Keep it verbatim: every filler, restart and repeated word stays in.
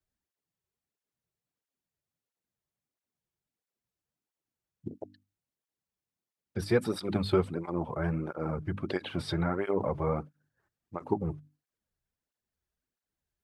Bis jetzt ist mit dem Surfen immer noch ein äh, hypothetisches Szenario, aber mal gucken.